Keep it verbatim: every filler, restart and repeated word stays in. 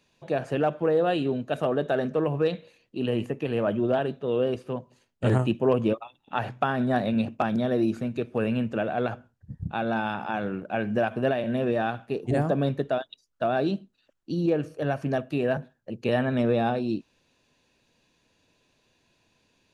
que hacer la prueba y un cazador de talentos los ve y les dice que les va a ayudar y todo eso. El Ajá. tipo los lleva a España. En España le dicen que pueden entrar a la, a la, al, al draft de la N B A, que Mira. justamente estaba, estaba ahí. Y él, en la final queda, él queda en la N B A y